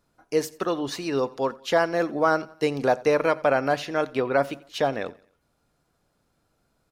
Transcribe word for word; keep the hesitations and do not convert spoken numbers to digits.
es producido por Channel One de Inglaterra para National Geographic Channel.